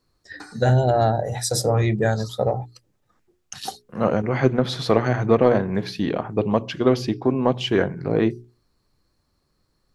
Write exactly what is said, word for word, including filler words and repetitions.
ده إحساس رهيب يعني بصراحة. آه، الواحد نفسه صراحة يحضرها، يعني نفسي أحضر ماتش كده، بس يكون ماتش يعني اللي هو إيه،